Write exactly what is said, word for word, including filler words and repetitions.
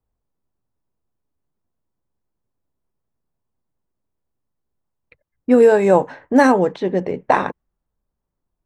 有有有，那我这个得大